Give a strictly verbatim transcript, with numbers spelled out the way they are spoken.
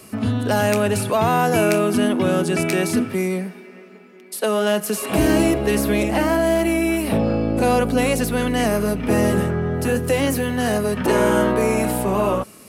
Fly with the swallows and we'll just disappear. So let's escape this reality. Go to places we've never been, do things we've never done before.